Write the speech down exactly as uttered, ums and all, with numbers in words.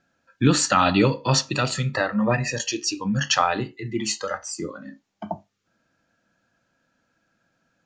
Lo stadio ospita al suo interno vari esercizi commerciali e di ristorazione.